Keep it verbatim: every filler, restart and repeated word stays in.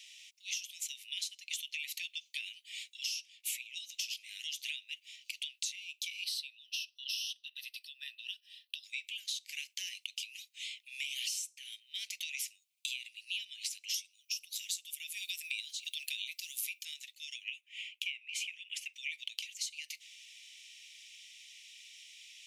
που ίσως τον θαυμάσατε και στο τελευταίο Top Gun ως φιλόδοξος νεαρός ντράμερ και τον τζέι κέι Simmons ως απαιτητικό μέντορα, το Whiplash κρατάει το κοινό με ασταμάτητο ρυθμό. Η ερμηνεία μάλιστα του Simmons του χάρισε το βραβείο Ακαδημίας για τον καλύτερο φύτα ανδρικό ρόλο και εμείς χαιρόμαστε πολύ που το κέρδισε γιατί...